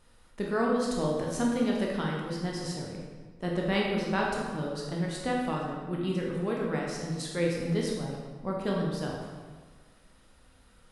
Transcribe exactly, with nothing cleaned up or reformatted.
The girl was told that something of the kind was necessary, that the bank was about to close and her stepfather would either avoid arrest and disgrace in this way or kill himself.